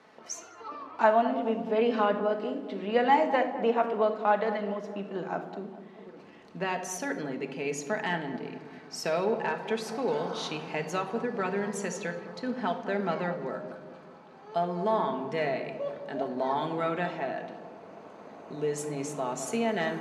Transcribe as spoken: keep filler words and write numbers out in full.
I want them to be very hardworking, to realize that they have to work harder than most people have to. That's certainly the case for Anandi. So, after school, she heads off with her brother and sister to help their mother work. A long day and a long road ahead. Liz Neeslaw, C N N.